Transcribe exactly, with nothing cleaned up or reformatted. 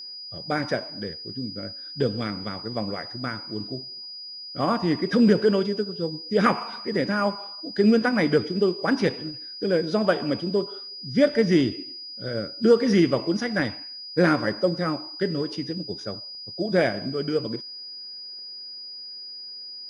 ở ba trận để của chúng ta đường hoàng vào cái vòng loại thứ ba của World Cup. Đó thì cái thông điệp kết nối trí thức thì học cái thể thao, cái nguyên tắc này được chúng tôi quán triệt. Tức là do vậy mà chúng tôi viết cái gì, đưa cái gì vào cuốn sách này là phải tuân theo kết nối tri thức với cuộc sống. Cụ thể chúng tôi đưa vào cái